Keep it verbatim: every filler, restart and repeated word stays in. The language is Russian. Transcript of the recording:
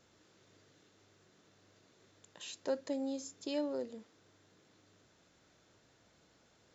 что то не сделали